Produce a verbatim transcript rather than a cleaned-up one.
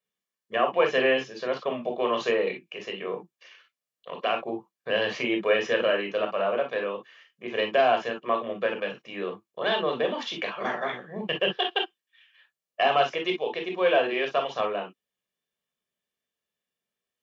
No, pues eres suenas como un poco, no sé, qué sé yo, otaku. Eh, sí, puede ser rarito la palabra, pero diferente a ser tomado como un pervertido. Hola, nos vemos, chica. Además, ¿qué tipo qué tipo de ladrido estamos hablando?